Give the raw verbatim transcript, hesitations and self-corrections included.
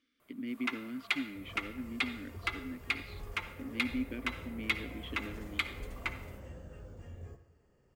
It may be the last time we shall ever meet on Earth, said Nicholas. It may be better for me that we should never meet.